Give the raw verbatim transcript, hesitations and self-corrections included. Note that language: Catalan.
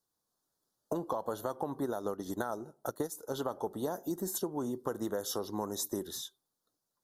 Un cop es va compilar l'original, aquest es va copiar i distribuir per diversos monestirs.